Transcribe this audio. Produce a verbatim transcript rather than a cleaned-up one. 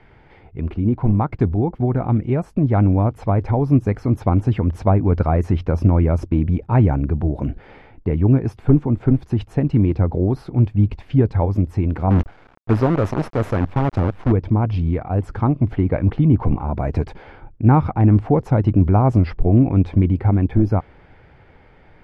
Im Klinikum Magdeburg wurde am ersten Januar zweitausendsechsundzwanzig um zwei Uhr dreißig das Neujahrsbaby Ayan geboren. Der Junge ist fünfundfünfzig Zentimeter groß und wiegt viertausendzehn Gramm. Besonders ist, dass sein Vater, Fouad Maji, als Krankenpfleger im Klinikum arbeitet. Nach einem vorzeitigen Blasensprung und medikamentöser